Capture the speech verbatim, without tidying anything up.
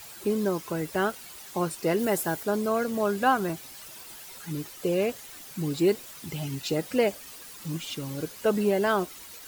की नकळटा हॉस्टेल मॅसांतलो नळ मोडलो हांवें आनी ते म्हजेर धेंगशेतले म्हूण शर्त भियेलां हांव.